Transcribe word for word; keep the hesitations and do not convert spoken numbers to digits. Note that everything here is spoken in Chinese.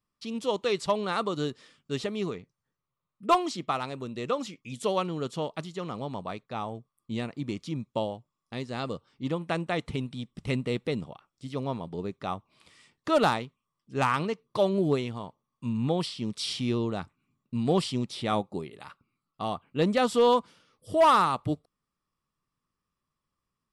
星座对冲啦，啊无就就什么会，拢是别人的问题，拢是宇宙万物的错。啊，这种人我嘛袂教，伊啊，伊袂进步，啊，你知影无？伊拢等待天地天地变化，这种我嘛无要教。过来，人咧讲话吼，唔好伤超啦，唔好伤超过啦。哦，人家说话不